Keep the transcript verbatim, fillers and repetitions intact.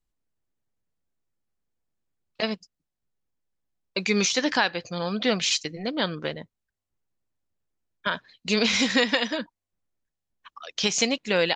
Evet. E, Gümüşte de kaybetmen onu diyorum işte dinlemiyor musun beni? Ha, güm Kesinlikle öyle